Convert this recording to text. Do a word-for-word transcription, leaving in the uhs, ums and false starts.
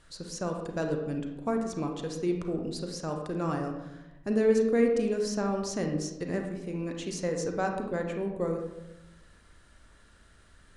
of self-development quite as much as the importance of self-denial, and there is a great deal of sound sense in everything that she says about the gradual growth